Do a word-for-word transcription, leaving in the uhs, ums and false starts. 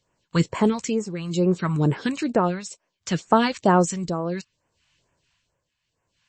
with penalties ranging from one hundred dollars to five thousand dollars.